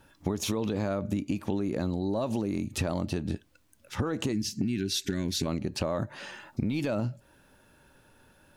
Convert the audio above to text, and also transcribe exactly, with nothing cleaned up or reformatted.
We're thrilled to have the equally and lovely talented Hurricanes Nita Strauss on guitar. Nita